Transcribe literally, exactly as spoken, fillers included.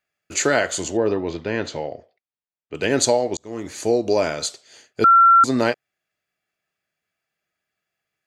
The tracks was where there was a dance hall. The dance hall was going full blast. It was a night